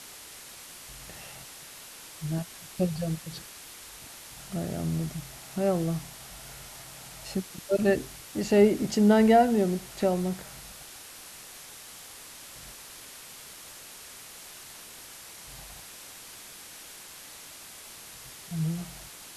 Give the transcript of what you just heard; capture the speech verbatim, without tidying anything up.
Ne yapacağım başka? Ay anladım. Hay Allah. Şimdi böyle şey içinden gelmiyor mu çalmak?